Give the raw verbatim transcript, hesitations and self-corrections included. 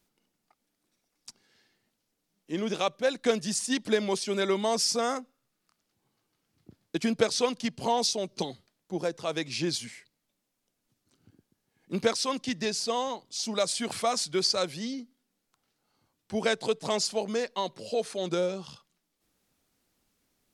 Il nous rappelle qu'un disciple émotionnellement sain est une personne qui prend son temps pour être avec Jésus. Une personne qui descend sous la surface de sa vie pour être transformée en profondeur